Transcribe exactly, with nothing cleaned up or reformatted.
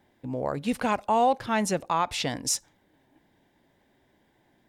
more. You've got all kinds of options.